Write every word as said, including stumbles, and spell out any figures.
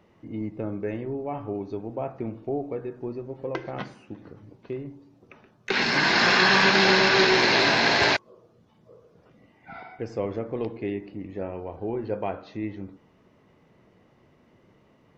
e também o arroz. Eu vou bater um pouco, aí depois eu vou colocar açúcar, ok? Pessoal, já coloquei aqui já o arroz, já bati junto